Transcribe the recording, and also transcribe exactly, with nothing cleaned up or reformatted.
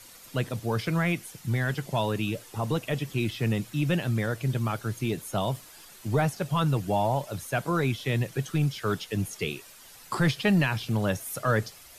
like abortion rights, marriage equality, public education, and even American democracy itself rest upon the wall of separation between church and state. Christian nationalists are